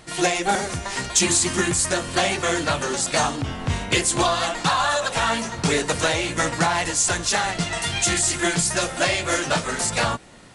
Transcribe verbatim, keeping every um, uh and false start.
Flavor, juicy fruits, the flavor lovers gum. It's one of a kind, with the flavor bright as sunshine. Juicy fruits, the flavor lovers gum.